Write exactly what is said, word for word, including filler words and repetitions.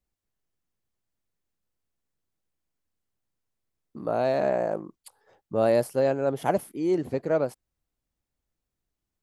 ما ما هي اصل يعني انا مش عارف ايه الفكره بس.